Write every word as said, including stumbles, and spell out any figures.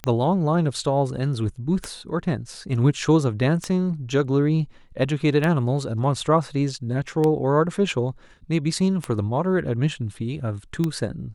The long line of stalls ends with booths or tents, in which shows of dancing, jugglery, educated animals, and monstrosities, natural or artificial, may be seen for the moderate admission fee of two sen.